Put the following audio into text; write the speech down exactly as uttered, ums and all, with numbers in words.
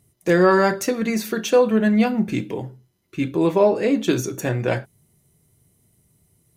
There are activities for children and young people. People of all ages attend activities.